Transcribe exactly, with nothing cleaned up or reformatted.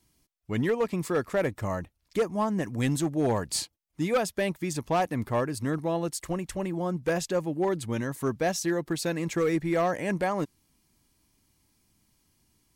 When you're looking for a credit card, get one that wins awards. The U S Bank Visa Platinum Card is NerdWallet's twenty twenty-one Best of Awards winner for Best zero percent Intro A P R and Balance.